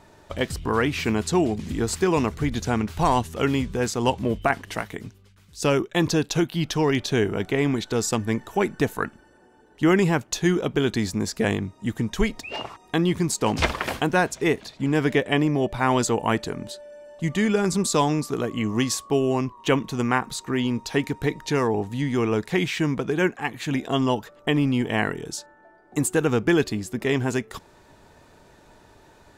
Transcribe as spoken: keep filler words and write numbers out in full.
exploration at all. You're still on a predetermined path, only there's a lot more backtracking. So enter Toki Tori two, a game which does something quite different. You only have two abilities in this game. You can tweet and you can stomp, and that's it. You never get any more powers or items. You do learn some songs that let you respawn, jump to the map screen, take a picture or view your location, but they don't actually unlock any new areas. Instead of abilities, the game has a